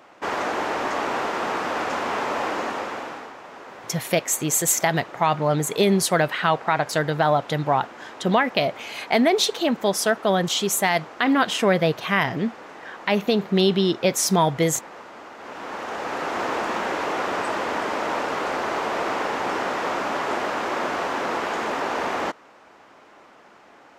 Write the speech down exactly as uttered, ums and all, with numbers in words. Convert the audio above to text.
to fix these systemic problems in sort of how products are developed and brought to market. And then she came full circle and she said, I'm not sure they can. I think maybe it's small business.